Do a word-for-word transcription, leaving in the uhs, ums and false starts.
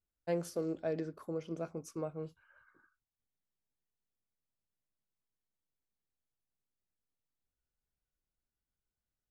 Angst und all diese komischen Sachen zu machen.